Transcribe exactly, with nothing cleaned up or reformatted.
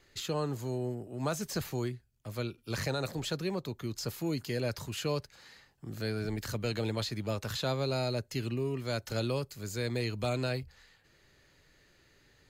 ראשון, והוא מה זה צפוי, אבל לכן אנחנו משדרים אותו, כי הוא צפוי, כי אלה התחושות, וזה מתחבר גם למה שדיברת עכשיו על התרלול והטרלות, וזה מאיר בנאי.